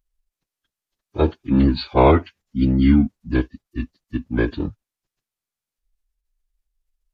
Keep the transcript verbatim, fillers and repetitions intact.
But in his heart he knew that it did matter.